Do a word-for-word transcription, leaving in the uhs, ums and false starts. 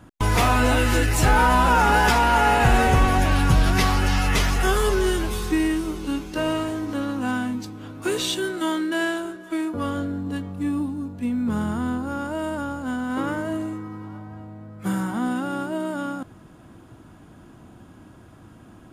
all of the time. I'm in a field of dandelions, wishing on everyone that you'd be mine, mine.